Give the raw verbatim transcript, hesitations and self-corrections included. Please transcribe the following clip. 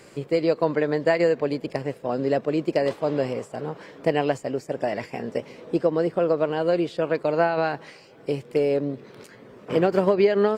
Ministerio complementario de políticas de fondo, y la política de fondo es esa, ¿no? Tener la salud cerca de la gente. Y como dijo el gobernador, y yo recordaba, este, en otros gobiernos